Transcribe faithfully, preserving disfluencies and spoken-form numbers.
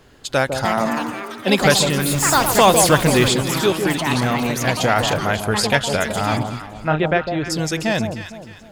Any questions, thoughts, recommendations, feel free to email me at josh at my first sketch dot com, and I'll get back to you as soon as I can.